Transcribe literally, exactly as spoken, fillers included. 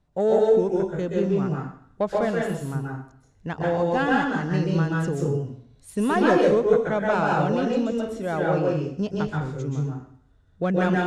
o ko krebe ma wo friend Sima na o Ghana ane manto Sima yo ko kraba oni dwuma titira wo ye ni afodwuma wonam